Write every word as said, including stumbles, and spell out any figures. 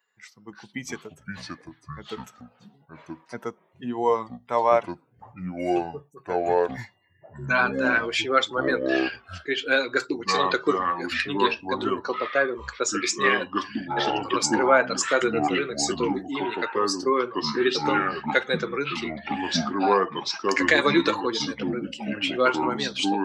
чтобы купить этот, этот, этот, этот его товар. Его товар. Да, да, очень важный момент. Господин такой в книге Гадруль Калпатави как раз объясняет, раскрывает, рассказывает этот рынок святого имени, как он устроен, говорит о том, как на этом рынке, какая валюта ходит на этом рынке. Очень важный момент, что